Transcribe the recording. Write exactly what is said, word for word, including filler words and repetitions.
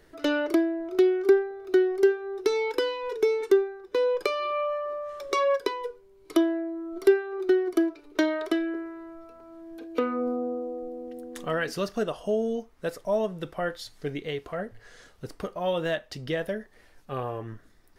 All right, so let's play the whole, that's all of the parts for the A part. Let's put all of that together. Um,